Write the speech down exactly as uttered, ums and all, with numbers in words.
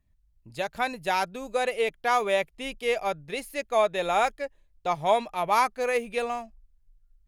जखन जादूगर एकटा व्यक्तिकेँ अदृश्य कऽ देलक तऽ हम अवाक रहि गेलहुँ।